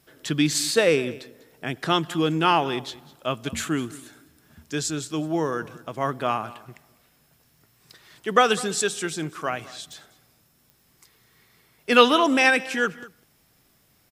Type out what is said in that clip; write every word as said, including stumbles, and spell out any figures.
to be saved and come to a knowledge of the truth. This is the word of our God. Dear brothers and sisters in Christ, in a little manicured